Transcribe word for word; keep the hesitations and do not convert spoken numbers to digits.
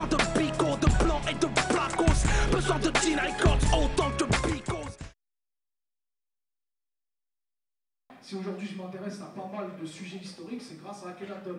De bico, de blanc et de blacos. Besoin de Gene Records autant que bicos. Si aujourd'hui je m'intéresse à pas mal de sujets historiques, c'est grâce à Akhenaton.